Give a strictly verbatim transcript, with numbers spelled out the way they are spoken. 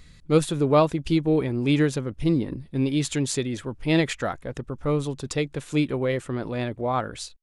Most of the wealthy people and leaders of opinion in the eastern cities were panic-struck at the proposal to take the fleet away from Atlantic waters.